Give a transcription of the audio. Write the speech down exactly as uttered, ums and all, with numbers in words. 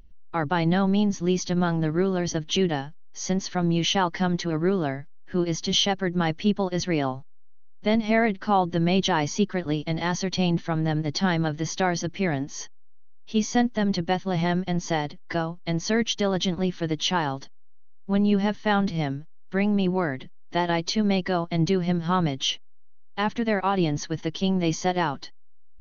are by no means least among the rulers of Judah, since from you shall come to a ruler, who is to shepherd my people Israel." Then Herod called the Magi secretly and ascertained from them the time of the star's appearance. He sent them to Bethlehem and said, "Go and search diligently for the child. When you have found him, bring me word, that I too may go and do him homage." After their audience with the king they set out.